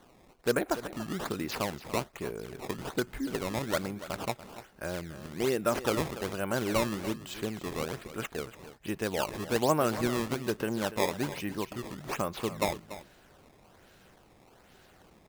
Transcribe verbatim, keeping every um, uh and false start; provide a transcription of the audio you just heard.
C'est bien particulier, ça, les soundtracks. Euh, ça n'existe plus, vraiment de la même façon. Euh, mais dans ce cas-là, c'était vraiment la musique du film que j'aurais. Fait que là, j'étais, j'étais voir. J'étais voir dans le générique de Terminator deux, puis j'ai vu, ok, ils chantent ça, bon.